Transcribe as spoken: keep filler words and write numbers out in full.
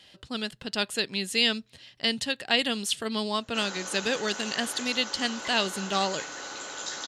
Plymouth Patuxent Museum and took items from a Wampanoag exhibit worth an estimated ten thousand dollars.